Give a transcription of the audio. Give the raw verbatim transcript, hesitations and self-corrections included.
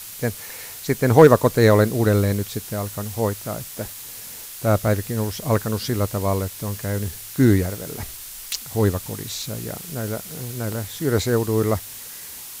Sitten, sitten hoivakoteja olen uudelleen nyt sitten alkanut hoitaa, että tämä päiväkin on alkanut sillä tavalla, että on käynyt Kyyjärvellä hoivakodissa ja näillä, näillä syrjäseuduilla